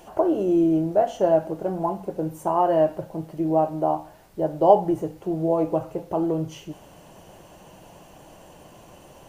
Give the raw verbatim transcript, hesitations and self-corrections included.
Poi invece potremmo anche pensare per quanto riguarda gli addobbi, se tu vuoi qualche palloncino.